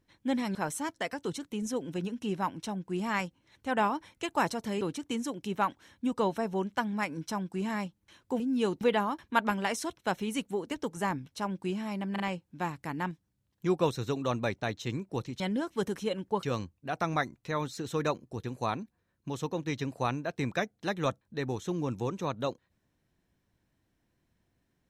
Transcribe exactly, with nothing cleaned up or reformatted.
ngân hàng khảo sát tại các tổ chức tín dụng về những kỳ vọng trong quý hai. Theo đó, kết quả cho thấy tổ chức tín dụng kỳ vọng nhu cầu vay vốn tăng mạnh trong quý hai. Cùng nhiều với đó, mặt bằng lãi suất và phí dịch vụ tiếp tục giảm trong quý hai năm nay và cả năm. Nhu cầu sử dụng đòn bẩy tài chính của thị trường nhà nước vừa thực hiện cuộc trường đã tăng mạnh theo sự sôi động của chứng khoán. Một số công ty chứng khoán đã tìm cách lách luật để bổ sung nguồn vốn cho hoạt động.